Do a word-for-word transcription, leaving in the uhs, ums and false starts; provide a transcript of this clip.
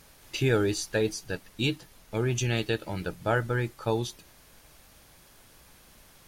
Theory states that it originated on the Barbary Coast.